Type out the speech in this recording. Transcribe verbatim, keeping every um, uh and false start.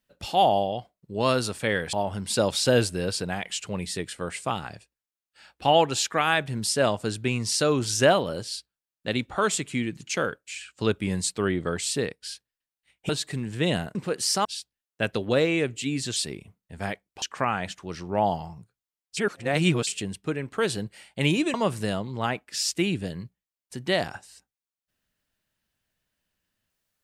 Paul was a Pharisee. Paul himself says this in Acts twenty-six, verse five. Paul described himself as being so zealous that he persecuted the church, Philippians three, verse six. He was convinced and put some that the way of Jesus, in fact, Christ was wrong. That he was Christians put in prison, and even some of them, like Stephen, to death.